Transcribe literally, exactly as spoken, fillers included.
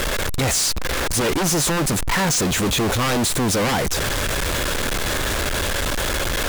Yes, there is a sort of passage which inclines to the right.